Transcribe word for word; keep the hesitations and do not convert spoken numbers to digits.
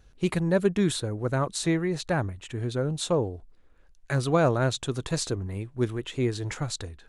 he can never do so without serious damage to his own soul, as well as to the testimony with which he is entrusted.